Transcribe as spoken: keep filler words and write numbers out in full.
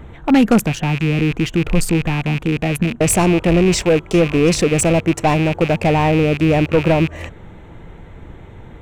amely gazdasági erőt is tud hosszú távon képezni. Számukra nem is volt kérdés, hogy az alapítványnak oda kell állni egy ilyen program